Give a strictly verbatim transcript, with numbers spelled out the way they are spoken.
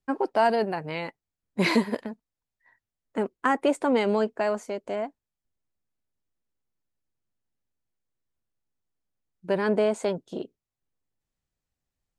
そんなことあるんだね。でも、アーティスト名もう一回教えて。ブランデー戦記。